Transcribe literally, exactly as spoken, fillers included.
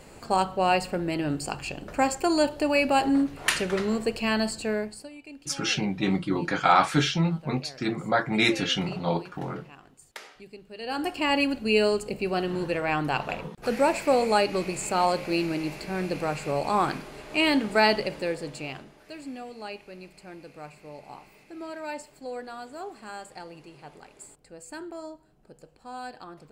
clockwise for minimum suction. Press the lift away button to remove the canister so you can keep zwischen dem geografischen und dem magnetischen Nordpol. You can put it on the caddy with wheels if you want to move it around that way. The brush roll light will be solid green when you've turned the brush roll on, and red if there's a jam. There's no light when you've turned the brush roll off. The motorized floor nozzle has L E D headlights. To assemble, put the pod onto the